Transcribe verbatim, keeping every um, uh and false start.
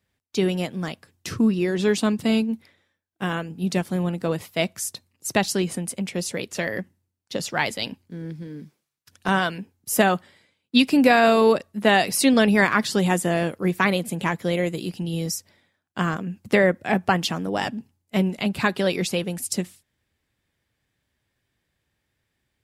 doing it in like two years or something, um, you definitely want to go with fixed, especially since interest rates are just rising. Mm-hmm. Um, so you can go, the Student Loan Hero actually has a refinancing calculator that you can use. Um, there are a bunch on the web, and, and calculate your savings to